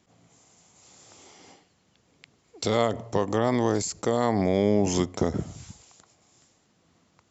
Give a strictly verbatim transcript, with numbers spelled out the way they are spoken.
так погранвойска музыка